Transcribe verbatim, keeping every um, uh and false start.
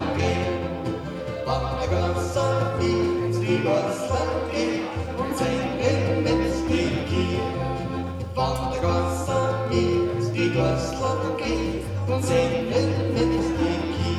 Van de Gossapier, die Gosslokkie, van zingen met de kie.